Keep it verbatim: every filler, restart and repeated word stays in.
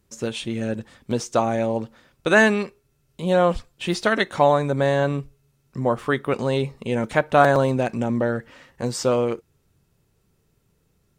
that she had misdialed. But then, you know, she started calling the man more frequently, you know, kept dialing that number. And so